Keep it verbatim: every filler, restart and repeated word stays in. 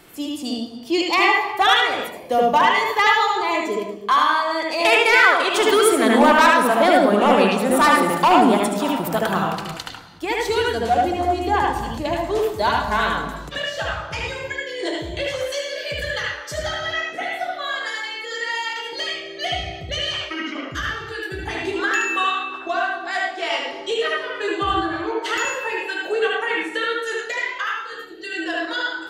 T T Q F Phonics, the button sound magic, all in. And now, introducing the more bottles available in all ranges and sizes only at T Q F booth dot com. Get yours at w w w dot T Q F booth dot com. Bishop, and you're freaking interested in here tonight. Chill out with a pencil on, I need to lick, lick, lick. I'm going to be pranking my mom once again. You gotta be wondering, how to prank the queen of pranks still to death. I'm going to be doing the mom.